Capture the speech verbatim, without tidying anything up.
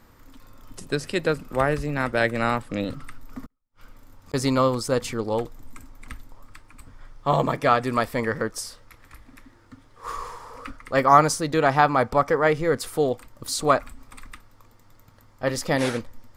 This kid doesn't. Why is he not backing off me? Because he knows that you're low. Oh my god, dude, my finger hurts. Like, honestly, dude, I have my bucket right here. It's full of sweat. I just can't even.